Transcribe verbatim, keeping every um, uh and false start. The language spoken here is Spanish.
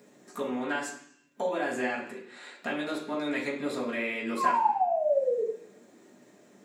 como unas obras de arte. También nos pone un ejemplo sobre los artistas.